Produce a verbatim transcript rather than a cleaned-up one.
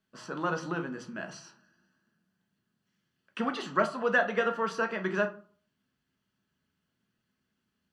and let us live in this mess. Can we just wrestle with that together for a second? Because I